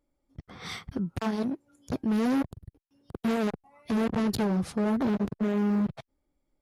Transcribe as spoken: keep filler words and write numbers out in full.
But may everyone to afford and